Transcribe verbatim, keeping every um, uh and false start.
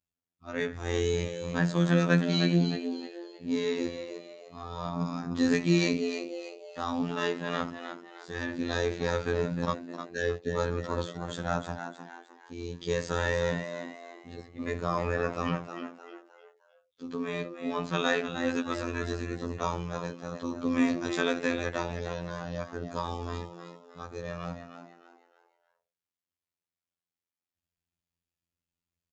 अरे भाई मैं सोच रहा था कि ये आ, जैसे कि टाउन लाइफ है ना, शहर की लाइफ या फिर लाइफ के बारे में थोड़ा सोच रहा था कि कैसा है। जैसे कि मैं गांव में रहता हूँ, तो तुम्हें कौन सा लाइफ ऐसे पसंद है? जैसे कि तुम टाउन में रहते हो तो तुम्हें अच्छा लगता है क्या टाउन में रहना या फिर गांव में आके रहना?